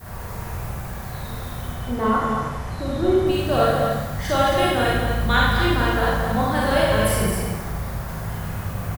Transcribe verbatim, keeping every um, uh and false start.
না, শুধুই পিতর স্বর্গে নয়, মাতৃমাতা মহাদয় আছে।